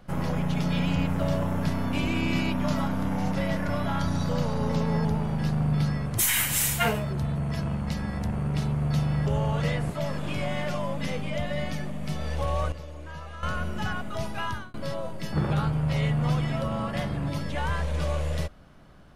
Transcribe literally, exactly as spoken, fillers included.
Muy chiquito y yo lo anduve rodando por eso quiero me lleven por una banda tocando. Cante, no llore el muchacho.